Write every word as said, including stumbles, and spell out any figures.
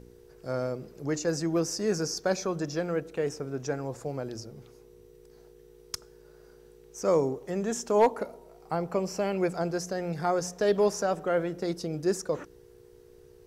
um, which, as you will see, is a special degenerate case of the general formalism. So, in this talk, I'm concerned with understanding how a stable self-gravitating disk